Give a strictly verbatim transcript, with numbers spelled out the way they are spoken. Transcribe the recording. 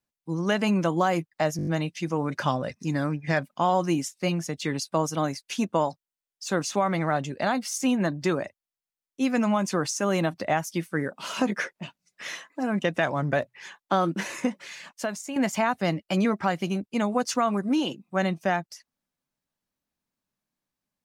living the life, as many people would call it. You know, you have all these things at your disposal, all these people sort of swarming around you. And I've seen them do it. Even the ones who are silly enough to ask you for your autograph. I don't get that one, but, um, so I've seen this happen, and you were probably thinking, you know, what's wrong with me? When in fact,